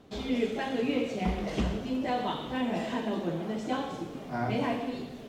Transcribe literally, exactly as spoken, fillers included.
是三个月前曾经在网站上看到过您的消息，没太注意。